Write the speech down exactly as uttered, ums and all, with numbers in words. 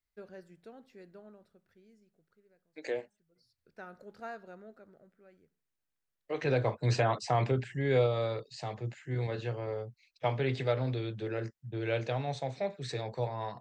Le reste du temps, tu es dans l'entreprise, y compris les vacances Ok, scolaires, tu bosses. Tu as un contrat vraiment comme employé. ok, d'accord. Donc c'est un, c'est un peu plus, euh, c'est un peu plus, on va dire, euh, c'est un peu l'équivalent de, de l'al- de l'alternance en France ou c'est encore un,